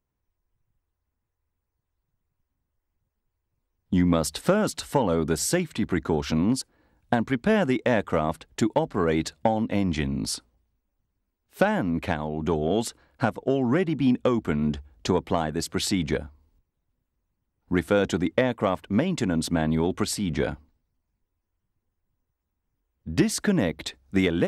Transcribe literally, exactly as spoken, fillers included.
You must first follow the safety precautions and prepare the aircraft to operate on engines. Fan cowl doors have already been opened to apply this procedure. Refer to the Aircraft Maintenance Manual procedure. Disconnect the electric